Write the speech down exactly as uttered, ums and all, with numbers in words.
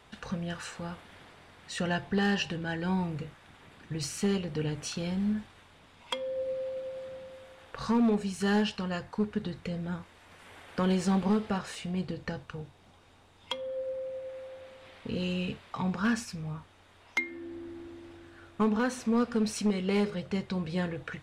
La première fois, sur la plage de ma langue, le sel de la tienne, prends mon visage dans la coupe de tes mains, dans les embruns parfumés de ta peau, et embrasse-moi. Embrasse-moi comme si mes lèvres étaient ton bien le plus